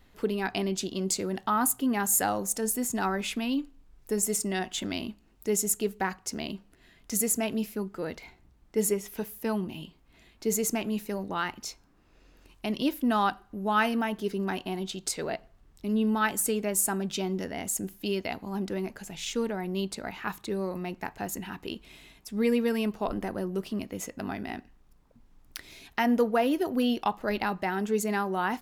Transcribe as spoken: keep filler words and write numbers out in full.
putting our energy into and asking ourselves, does this nourish me? Does this nurture me? Does this give back to me? Does this make me feel good? Does this fulfill me? Does this make me feel light? And if not, why am I giving my energy to it? And you might see there's some agenda there, some fear there. Well, I'm doing it because I should, or I need to, or I have to, or it'll make that person happy. It's really, really important that we're looking at this at the moment. And the way that we operate our boundaries in our life